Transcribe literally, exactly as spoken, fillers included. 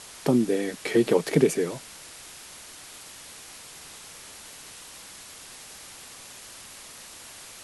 던데 계획이 어떻게 되세요?